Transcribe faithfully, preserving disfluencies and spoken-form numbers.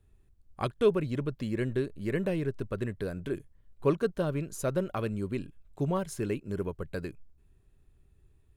October இருபத்து இரண்டு, இரண்டாயிரத்து பதினெட்டு அன்று கொல்கத்தாவின் சதர்ன் அவென்யூவில் குமார் சிலை நிறுவப்பட்டது.